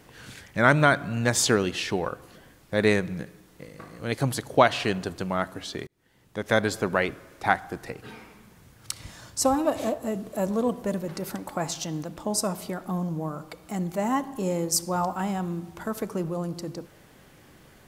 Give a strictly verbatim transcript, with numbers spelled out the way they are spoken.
And I'm not necessarily sure that in, when it comes to questions of democracy, that that is the right tack to take. So I have a, a, a little bit of a different question that pulls off your own work, and that is, while I am perfectly willing to